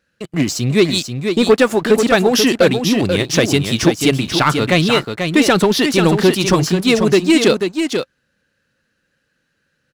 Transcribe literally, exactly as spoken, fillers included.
日新月异，英国政府科技办公室二零一五年率先提出建立沙盒概念，对象从事金融科技创新业务的业者。